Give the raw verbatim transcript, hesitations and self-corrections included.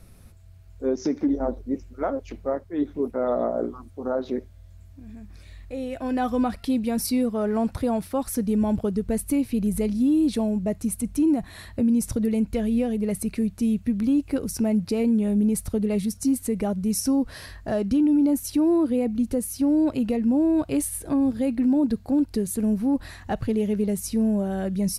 euh, ces clientélistes-là, je crois qu'il faudra l'encourager. Et on a remarqué bien sûr l'entrée en force des membres de PASTEF et des alliés, Jean-Baptiste Tine, ministre de l'Intérieur et de la Sécurité publique, Ousmane Diagne, ministre de la Justice, garde des Sceaux, euh, dénomination, réhabilitation également. Est-ce un règlement de compte selon vous après les révélations euh, bien sûr